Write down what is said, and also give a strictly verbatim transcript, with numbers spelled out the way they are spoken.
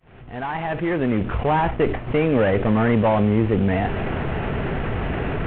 And I have here the new classic Stingray from Ernie Ball Music Man.